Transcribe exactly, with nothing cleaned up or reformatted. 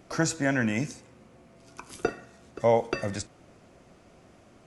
Crispy underneath. Oh, I've just